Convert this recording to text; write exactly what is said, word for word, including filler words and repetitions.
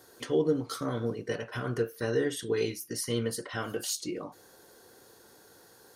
He told him calmly that a pound of feathers weighs the same as a pound of steel.